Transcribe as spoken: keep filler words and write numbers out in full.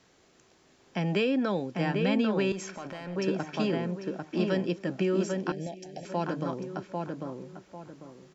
And they know there and are many ways for them to appeal, them to appeal, even if the bills even are not affordable. affordable. affordable.